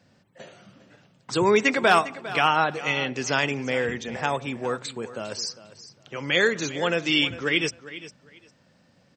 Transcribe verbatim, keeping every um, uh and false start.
So when we think about God and designing marriage and how he works with us, you know, marriage is one of the greatest